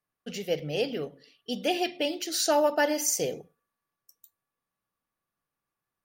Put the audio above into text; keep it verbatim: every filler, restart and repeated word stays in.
de vermelho e de repente o sol apareceu.